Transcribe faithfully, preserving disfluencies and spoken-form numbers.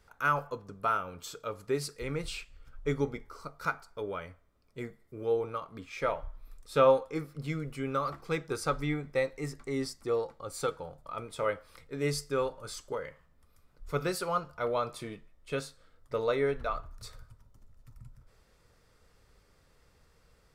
out of the bounds of this image, it will be cut away. It will not be shown. So if you do not click the subview, then it is still a circle. I'm sorry, it is still a square. For this one, I want to just the layer dot